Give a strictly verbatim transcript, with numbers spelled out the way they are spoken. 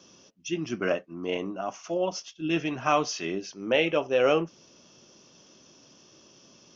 Gingerbread men are forced to live in houses made of their own